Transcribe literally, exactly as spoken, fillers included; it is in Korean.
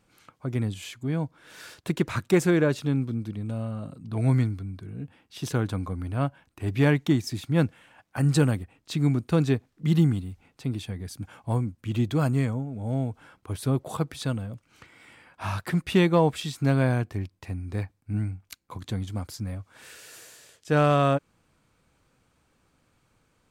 확인해 주시고요. 특히 밖에서 일하시는 분들이나 농어민 분들 시설 점검이나 대비할 게 있으시면 안전하게 지금부터 이제 미리미리 챙기셔야겠습니다. 어, 미리도 아니에요. 어, 벌써 코앞이잖아요. 아, 큰 피해가 없이 지나가야 될 텐데 음, 걱정이 좀 앞서네요. 자,